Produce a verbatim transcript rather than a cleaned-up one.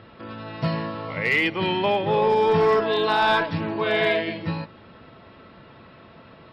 May the Lord light your way.